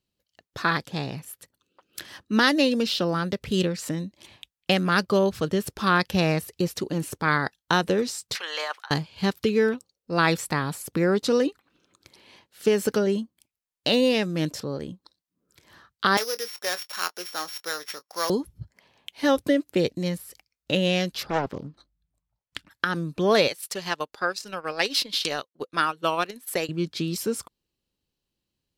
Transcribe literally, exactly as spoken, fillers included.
podcast. My name is Shalonda Peterson, and my goal for this podcast is to inspire others to live a healthier lifestyle spiritually, physically, and mentally. I will discuss topics on spiritual growth, health and fitness, and travel. I'm blessed to have a personal relationship with my Lord and Savior, Jesus Christ.